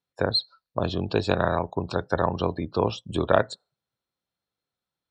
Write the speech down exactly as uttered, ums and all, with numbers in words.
La Junta General contractarà uns auditors jurats.